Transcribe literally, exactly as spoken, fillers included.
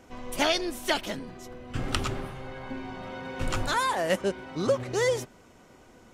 Ten seconds. Oh, look who's